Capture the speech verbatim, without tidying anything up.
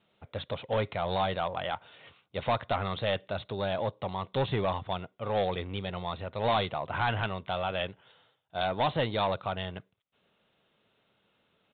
tuossa oikealla laidalla, ja, ja faktahan on se, että tässä tulee ottamaan tosi vahvan roolin nimenomaan sieltä laidalta. Hänhän on tällainen vasenjalkainen